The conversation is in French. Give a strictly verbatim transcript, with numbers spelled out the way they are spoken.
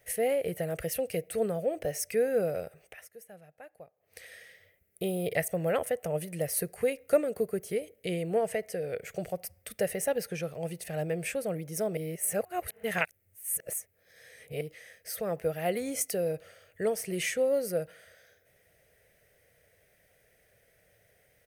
fait et t'as l'impression qu'elle tourne en rond parce que, euh, parce que ça va pas, quoi. Et à ce moment-là, en fait, t'as envie de la secouer comme un cocotier. Et moi, en fait, euh, je comprends t- tout à fait ça parce que j'aurais envie de faire la même chose en lui disant « mais ça va, et sois un peu réaliste, euh, lance les choses. »